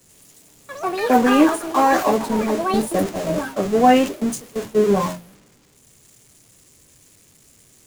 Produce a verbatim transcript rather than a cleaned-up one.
The leaves are alternate and simple, ovoid and typically long.